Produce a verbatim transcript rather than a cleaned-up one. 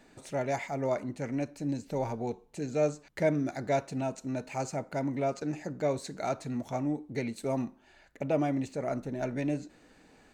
أستراليا حلوة إنترنت نزتوهبو تزاز كم عقات ناصنت حساب كامغلاصن حقاو سقات مخانو قليصهم قداماي منستر أنتوني ألبانيز